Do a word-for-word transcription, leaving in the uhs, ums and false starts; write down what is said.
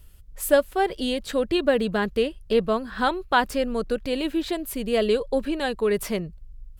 সফর ইয়ে ছোটি বড়ি বাঁতে এবং হাম পাঁচের মতো টেলিভিশন সিরিয়ালেও অভিনয় করেছেন।